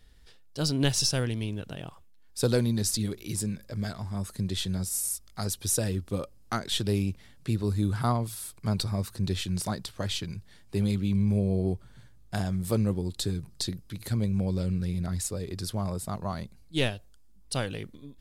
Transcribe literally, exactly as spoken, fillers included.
doesn't necessarily mean that they are. So loneliness, you know, isn't a mental health condition as as per se, but actually people who have mental health conditions like depression, they may be more um, vulnerable to, to becoming more lonely and isolated as well. Is that right? Yeah, totally.